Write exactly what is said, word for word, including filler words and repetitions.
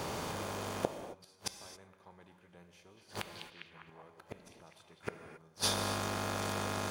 Silent comedy credentials, stage and work, slapstick revivals.